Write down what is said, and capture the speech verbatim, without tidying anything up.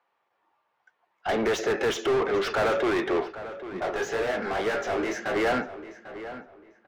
Hainbeste testu euskaratu ditu, batez ere Maiatz aldizkarian